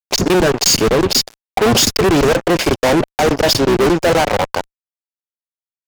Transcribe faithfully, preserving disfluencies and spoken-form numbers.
dimensions, construïda aprofitant el desnivell de la roca.